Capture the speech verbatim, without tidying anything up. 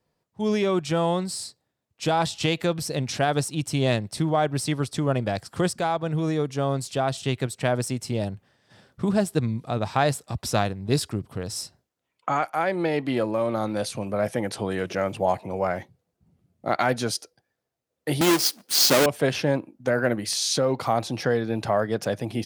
Julio Jones, Josh Jacobs, and Travis Etienne. Two wide receivers, two running backs. Chris Godwin, Julio Jones, Josh Jacobs, Travis Etienne. Who has the uh, the highest upside in this group, Chris? I, I may be alone on this one, but I think it's Julio Jones walking away. I, I just, he is so efficient. They're going to be so concentrated in targets. I think he